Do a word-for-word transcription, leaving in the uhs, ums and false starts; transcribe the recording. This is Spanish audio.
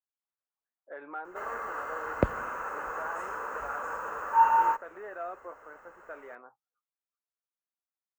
El mando regional está integrado y está liderado por fuerzas italianas.